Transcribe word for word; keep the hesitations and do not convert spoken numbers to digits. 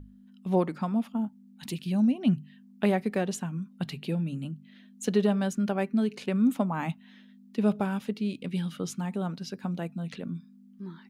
og hvor det kommer fra, og det giver jo mening, og jeg kan gøre det samme, og det giver jo mening. Så det der med sådan, der var ikke noget i klemme for mig, det var bare fordi, at vi havde fået snakket om det, så kom der ikke noget i klemme. Nej.